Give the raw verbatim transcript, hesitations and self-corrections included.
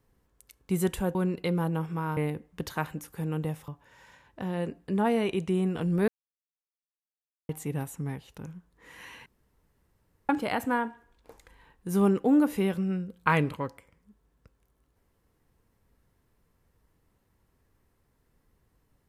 die Situation immer nochmal betrachten zu können und der Frau äh, neue Ideen und Möglichkeiten, als sie das möchte. Kommt ja erstmal so einen ungefähren Eindruck.